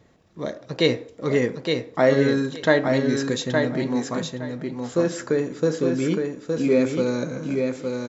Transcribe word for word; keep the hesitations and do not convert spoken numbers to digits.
What? Okay, okay, okay. I'll okay. try to make this question a bit more fun. A bit more first, que first will be first you have a you have a